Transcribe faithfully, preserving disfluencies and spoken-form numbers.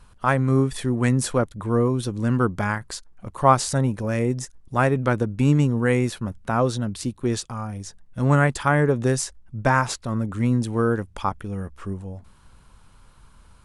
I moved through windswept groves of limber backs, across sunny glades, lighted by the beaming rays from a thousand obsequious eyes, and when I tired of this, basked on the greensward of popular approval.